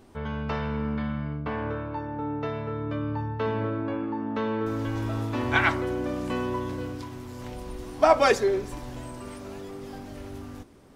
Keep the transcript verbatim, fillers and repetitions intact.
Bye, boys.